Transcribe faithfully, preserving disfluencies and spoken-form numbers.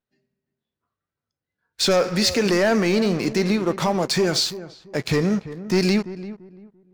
Så vi skal lære meningen i det liv, der kommer til os at kende. Det liv,